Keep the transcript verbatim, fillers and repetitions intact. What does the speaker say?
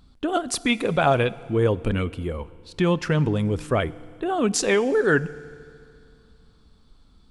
"Don't speak about it," wailed Pinocchio, still trembling with fright. "Don't say a word."